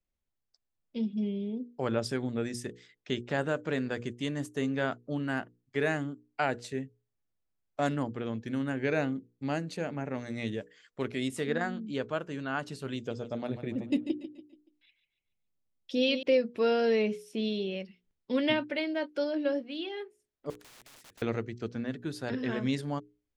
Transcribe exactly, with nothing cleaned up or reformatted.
Ujú. O la segunda dice que cada prenda que tienes tenga una gran H. Ah, no, perdón, tiene una gran mancha marrón en ella. Porque dice gran y aparte hay una H solita, o sea, está mal escrito. ¿Qué te puedo decir? ¿Una prenda todos los días? Te lo repito, tener que usar el Ajá. mismo